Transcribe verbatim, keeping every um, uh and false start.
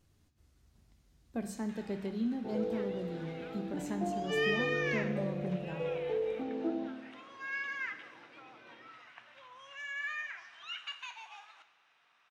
Per Santa Caterina venta la gallina i per Sant Sebastià torna a comprar.